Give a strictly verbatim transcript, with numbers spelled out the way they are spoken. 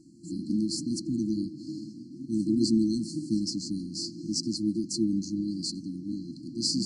And that's, that's part of the, you know, the reason we love fantasy shows is because we get to enjoy this other world. But this is